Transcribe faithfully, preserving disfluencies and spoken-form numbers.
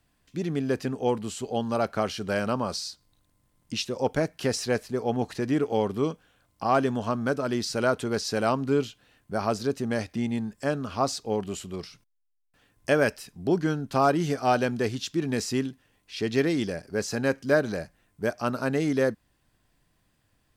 Bir milletin ordusu onlara karşı dayanamaz. İşte o pek kesretli, o muktedir ordu, Ali Muhammed aleyhissalatu vesselam'dır ve Hazreti Mehdi'nin en has ordusudur. Evet, bugün tarihi alemde hiçbir nesil, şecere ile ve senetlerle ve anane ile